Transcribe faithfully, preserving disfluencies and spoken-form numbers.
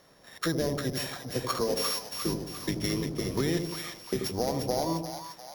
prevented the cross to begin with. It's one bomb